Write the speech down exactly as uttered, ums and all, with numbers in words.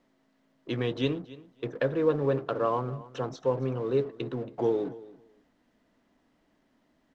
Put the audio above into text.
Imagine if everyone went around transforming lead into gold.